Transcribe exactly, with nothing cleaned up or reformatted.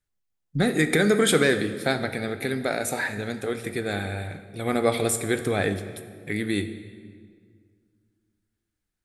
ما- الكلام ده كله شبابي، فاهمك. انا بتكلم بقى صح زي ما انت قلت كده. لو انا بقى خلاص كبرت وعقلت، اجيب ايه؟